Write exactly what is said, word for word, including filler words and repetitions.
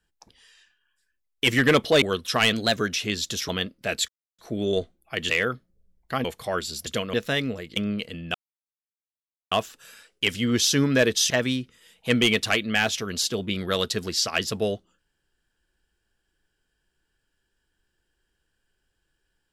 If you're going to play or try and leverage his disruption, that's cool. I just air kind of cars is don't know the thing, like enough. If you assume that it's heavy, him being a Titan Master and still being relatively sizable,